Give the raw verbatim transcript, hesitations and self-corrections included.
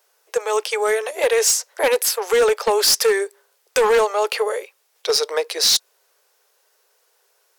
the Milky Way, and it is, and it's really close to the real Milky Way. Does it make you